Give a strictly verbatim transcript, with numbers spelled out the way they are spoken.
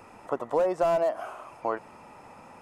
put the blaze on it. We're